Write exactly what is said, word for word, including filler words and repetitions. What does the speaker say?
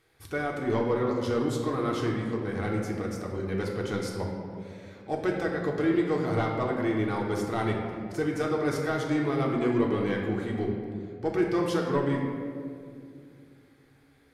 V teatri hovoril, že Rusko na našej východnej hranici predstavuje nebezpečenstvo. Opäť tak ako pri Mikoch hrá Pellegrini na obe strany. Chce byť za dobre s každým, len aby neurobil nejakú chybu. Popri tom však robí